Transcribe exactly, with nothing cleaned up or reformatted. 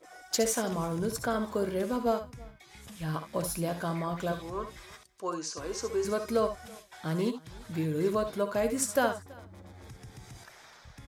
चे सांबाळूनच काम कर रे बाबा. ह्या असल्या कामाक लागून पयसोय सुबेज वतलो आनी वेळय वतलो काय दिसता.